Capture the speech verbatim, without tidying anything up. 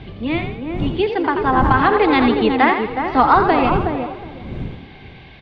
Kiki sempat salah paham dengan Nikita soal bayar.